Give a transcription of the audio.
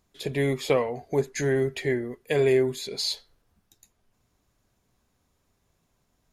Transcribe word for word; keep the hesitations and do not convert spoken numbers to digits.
To do so withdrew to Eleusis.